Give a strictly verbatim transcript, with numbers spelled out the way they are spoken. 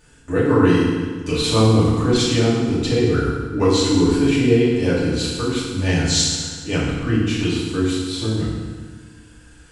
Gregory, the son of Christian the tailor, was to officiate at his first Mass and preach his first sermon.